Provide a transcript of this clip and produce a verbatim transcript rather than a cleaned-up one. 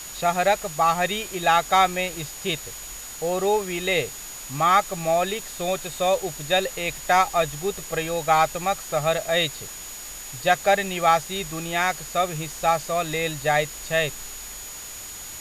शहरक बाहरी इलाकामे स्थित ओरोविले माक मौलिक सोचसँ उपजल एकटा अजगुत प्रयोगात्मक शहर अछि, जकर निवासी दुनियाक सभ हिस्सासँ लेल जाइत छथि।